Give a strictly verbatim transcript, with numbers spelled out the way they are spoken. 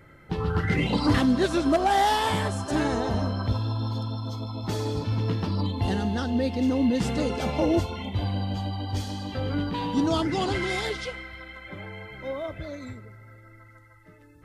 And this is my last time, and I'm not making no mistake. I hope you know I'm gonna miss you. Oh, baby.